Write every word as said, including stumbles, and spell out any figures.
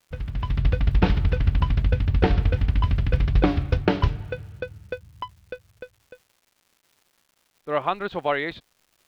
There are hundreds of variations